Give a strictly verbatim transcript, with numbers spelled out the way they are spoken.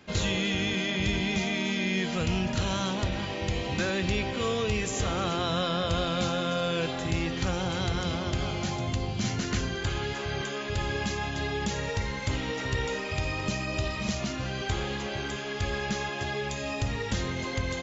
जीवन था नहीं कोई साथी था,